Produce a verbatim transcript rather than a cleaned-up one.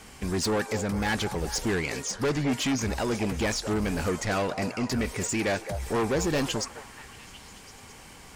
Resort is a magical experience, whether you choose an elegant guest room in the hotel, an intimate casita, or a residential